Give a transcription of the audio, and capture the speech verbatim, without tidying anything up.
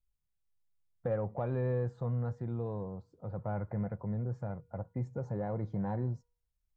Pero ¿cuáles son así los, o sea, para que me recomiendes ar- artistas allá originarios?